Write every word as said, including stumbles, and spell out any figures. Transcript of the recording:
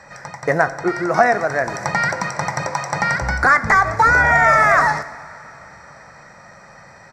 என்ன லாயர் வர்றாரு. கட்டப்பா